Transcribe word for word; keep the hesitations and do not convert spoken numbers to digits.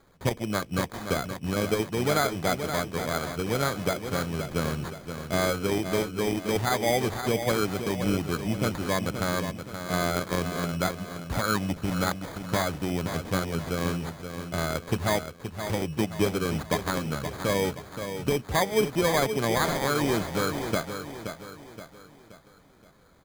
taking that next step. You know, they, they went out and got Devontae Adams. They went out and got Chandler Jones. Uh, they, they, they, they have all the skill players that they need. Their defense is on the come, uh, and, and that pairing between Max Crosby and Chandler Jones uh, could help pay big dividends behind them. So they probably feel like in a lot of areas they're set.